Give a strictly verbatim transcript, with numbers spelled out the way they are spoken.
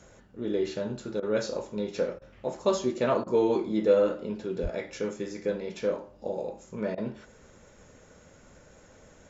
relation to the rest of nature. Of course we cannot go either into the actual physical nature of man